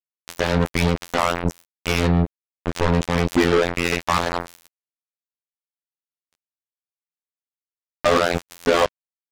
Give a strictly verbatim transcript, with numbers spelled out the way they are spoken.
seventeen runs in the twenty twenty-two N B A Finals. Alright, so